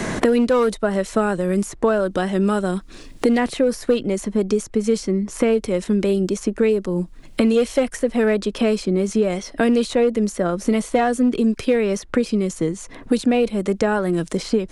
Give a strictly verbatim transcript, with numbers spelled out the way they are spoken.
Though indulged by her father and spoiled by her mother, the natural sweetness of her disposition saved her from being disagreeable, and the effects of her education as yet only showed themselves in a thousand imperious prettinesses which made her the darling of the ship.